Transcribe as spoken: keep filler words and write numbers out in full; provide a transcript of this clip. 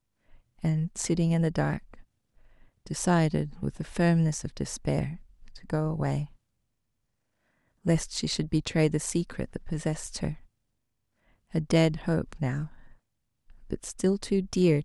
and, sitting in the dark, decided with the firmness of despair to go away, lest she should betray the secret that possessed her, a dead hope now, but still too dear